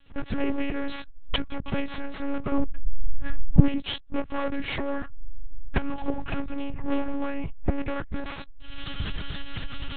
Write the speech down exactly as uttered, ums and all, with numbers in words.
The three leaders took their places in the boat, reached the farther shore, and the whole company ran away in the darkness.